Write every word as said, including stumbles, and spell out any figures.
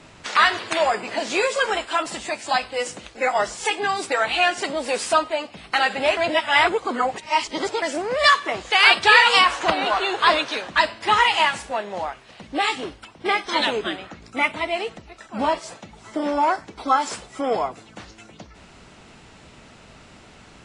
I'm floored, because usually when it comes to tricks like this, there are signals, there are hand signals, there's something, and I've been able to Niagara there's nothing. Thank I've got to ask one more. Thank you, thank you. I've got to ask one more. Maggie, Magpie Baby. Honey. Magpie Baby, what's four plus four?